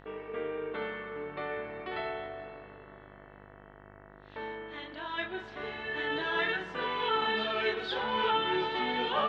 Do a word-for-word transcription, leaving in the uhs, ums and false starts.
And I was and I was and I was with you.